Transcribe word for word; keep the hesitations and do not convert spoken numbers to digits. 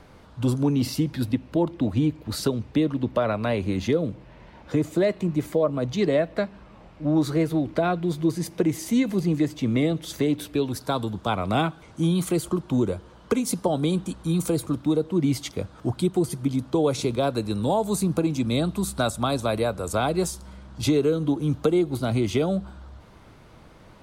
dos municípios de Porto Rico, São Pedro do Paraná e região refletem de forma direta os resultados dos expressivos investimentos feitos pelo Estado do Paraná em infraestrutura, principalmente infraestrutura turística, o que possibilitou a chegada de novos empreendimentos nas mais variadas áreas, gerando empregos na região,